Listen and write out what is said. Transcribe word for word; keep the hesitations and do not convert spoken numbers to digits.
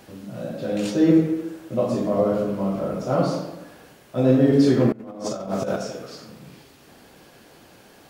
uh, Jane and Steve, but not too far away from my parents' house. And they moved two hundred miles south to Essex.